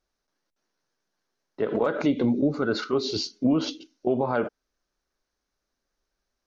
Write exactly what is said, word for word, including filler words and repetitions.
Der Ort liegt am Ufer des Flusses Oust oberhalb